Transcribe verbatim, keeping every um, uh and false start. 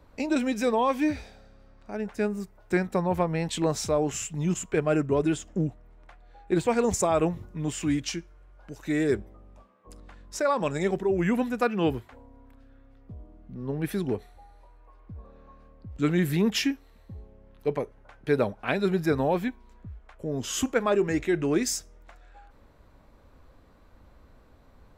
Em dois mil e dezenove, a Nintendo tenta novamente lançar os New Super Mario Bros. U. Eles só relançaram no Switch, porque... sei lá, mano, ninguém comprou o Wii U, vamos tentar de novo. Não me fisgou. dois mil e vinte... Opa, perdão. Aí em dois mil e dezenove, com o Super Mario Maker dois...